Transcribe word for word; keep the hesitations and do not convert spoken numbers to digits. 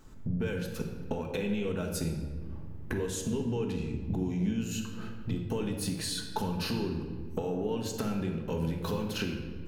birth or any other thing. Plus nobody go use the politics, control or world standing of the country